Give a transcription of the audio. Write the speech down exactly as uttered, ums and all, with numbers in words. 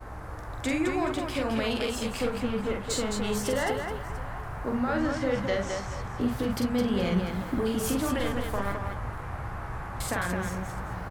Do you want to kill me as you killed the Egyptian yesterday? When Moses heard this, he fled to Midian, where he settled as a farmer. Sons.